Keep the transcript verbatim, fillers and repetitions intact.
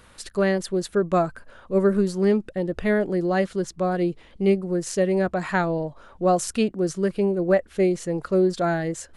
first glance was for Buck, over whose limp and apparently lifeless body Nig was setting up a howl, while Skeet was licking the wet face and closed eyes.